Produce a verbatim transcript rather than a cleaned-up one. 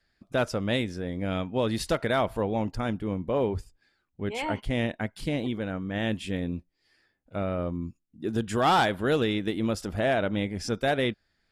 That's amazing. Uh, well, you stuck it out for a long time doing both, which yeah. I can't, I can't even imagine um, the drive really that you must have had. I mean, because at that age,